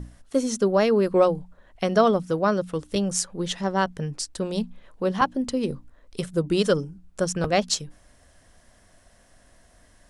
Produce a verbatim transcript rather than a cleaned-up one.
This is the way we grow, and all of the wonderful things which have happened to me will happen to you if the beetle does not get you.